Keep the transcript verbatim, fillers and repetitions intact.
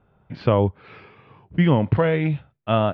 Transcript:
So we're going to pray uh,